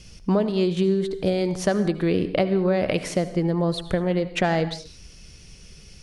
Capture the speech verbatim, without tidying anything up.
Money is used in some degree everywhere except in the most primitive tribes.